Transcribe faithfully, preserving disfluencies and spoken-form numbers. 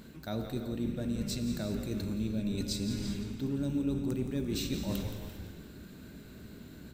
কাউকে গরিব বানিয়েছেন, কাউকে ধনী বানিয়েছেন। তুলনামূলক গরিবরা বেশি অর্থ